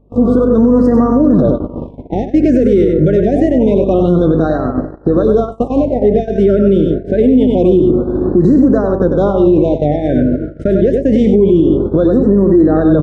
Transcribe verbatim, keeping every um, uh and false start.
खूबसूरत नमूनों से मामूल है। आयत के जरिए बड़े वाज़ेह रंग में अल्लाह ताला ने हमें बताया कि वइज़ा सअलका इबादी अन्नी फइन्नी क़रीब उजीबु दावत दाई इज़ा दआन फलयस्तजीबू ली वलयुमिनू बी लअल्लहुम